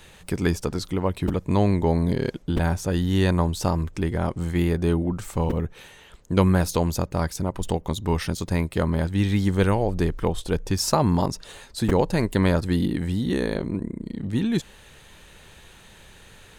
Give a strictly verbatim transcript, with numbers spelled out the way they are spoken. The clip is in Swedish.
list att det skulle vara kul att någon gång läsa igenom samtliga vd-ord för de mest omsatta aktierna på Stockholmsbörsen, så tänker jag mig att vi river av det plåstret tillsammans. Så jag tänker mig att vi vi, vi lyssnar